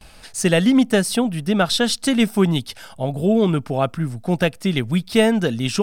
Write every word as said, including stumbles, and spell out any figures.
C'est la limitation du démarchage téléphonique. En gros, on ne pourra plus vous contacter les week-ends, les jours